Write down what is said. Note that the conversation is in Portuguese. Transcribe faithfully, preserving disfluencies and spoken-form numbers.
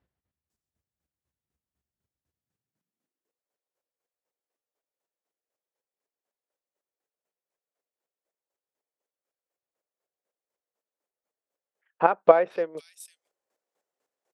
Rapaz, você